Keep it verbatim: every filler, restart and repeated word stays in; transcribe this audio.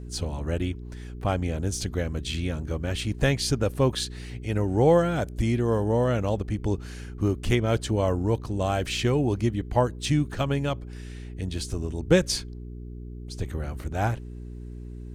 so already. Find me on Instagram at Gian Gomeshi. Thanks to the folks in Aurora at Theater Aurora and all the people who came out to our Rook live show. We'll give you part two coming up in just a little bit. Stick around for that.